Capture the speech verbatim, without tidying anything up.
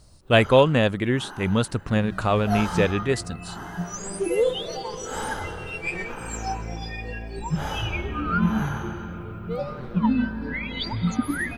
Like all navigators, they must have planted colonies at a distance.